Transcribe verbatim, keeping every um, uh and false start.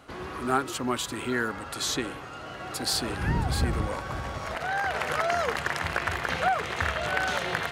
Not so much to hear, but to see, to see, to see the welcome.